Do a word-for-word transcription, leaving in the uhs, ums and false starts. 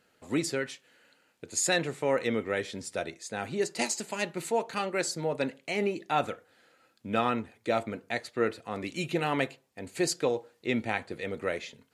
research at the Center for Immigration Studies. Now, he has testified before Congress more than any other non-government expert on the economic and fiscal impact of immigration.